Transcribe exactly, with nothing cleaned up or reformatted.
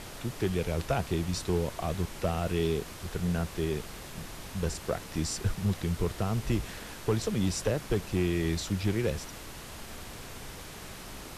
tutte le realtà che hai visto adottare determinate best practice molto importanti, quali sono gli step che suggeriresti?